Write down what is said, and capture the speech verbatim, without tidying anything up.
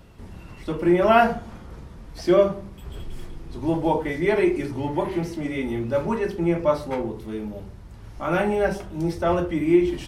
Что приняла все с глубокой верой и с глубоким смирением. Да будет мне по слову твоему. Она не, не стала перечить,